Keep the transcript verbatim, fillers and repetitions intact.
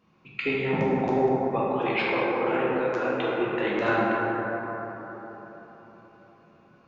I Kenya nk'uko bakoreshwa uburaya bw'agahato muri Thailand